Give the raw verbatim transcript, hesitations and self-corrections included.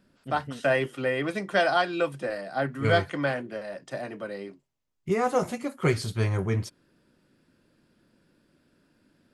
back safely. It was incredible. I loved it. I'd Good. recommend it to anybody. Yeah, I don't think of Greece as being a winter